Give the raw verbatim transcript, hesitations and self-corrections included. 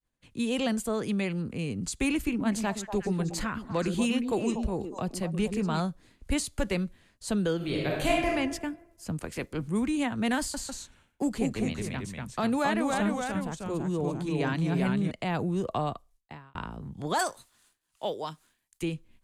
i et eller andet sted imellem en spillefilm og en slags dokumentar, hvor det hele går ud på at tage virkelig meget pis på dem, som medvirker. Kendte mennesker, som for eksempel Rudy her, men også ukendte mennesker. mennesker. Og nu er det jo så, som sagt, gået ud over Giuliani, og han er ude og er vred over det,